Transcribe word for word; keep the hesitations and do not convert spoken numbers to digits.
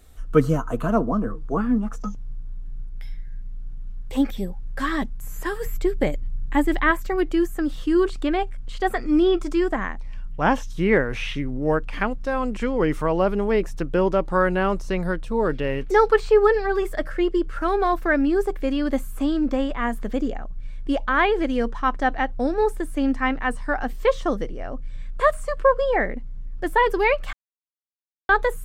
But yeah, I gotta wonder, what are next? Thank you. God, so stupid. As if Aster would do some huge gimmick. She doesn't need to do that. Last year, she wore countdown jewelry for eleven weeks to build up her announcing her tour dates. No, but she wouldn't release a creepy promo for a music video the same day as the video. The I video popped up at almost the same time as her official video. That's super weird. Besides, wearing not the